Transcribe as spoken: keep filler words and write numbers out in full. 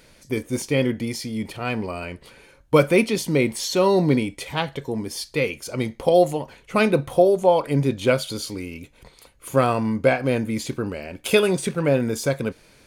the, the standard D C U timeline. But they just made so many tactical mistakes. I mean, pole vault, trying to pole vault into Justice League from Batman v Superman, killing Superman in the second